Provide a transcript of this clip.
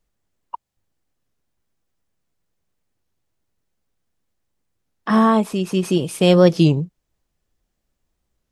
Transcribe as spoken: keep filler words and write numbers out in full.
Ah, sí, sí, sí, cebollín.